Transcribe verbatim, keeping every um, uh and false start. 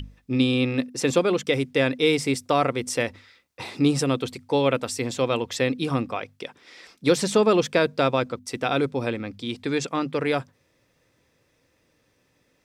niin sen sovelluskehittäjän ei siis tarvitse niin sanotusti koodata siihen sovellukseen ihan kaikkea. Jos se sovellus käyttää vaikka sitä älypuhelimen kiihtyvyysanturia,